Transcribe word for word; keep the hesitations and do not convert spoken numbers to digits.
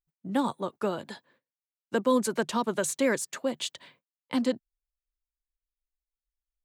not look good. The bones at the top of the stairs twitched, and it